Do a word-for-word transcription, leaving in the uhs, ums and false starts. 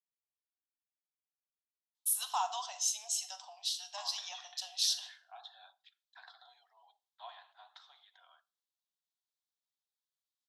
死法都很新奇的同时，但是也很真实。而且他可能有时候导演他特意的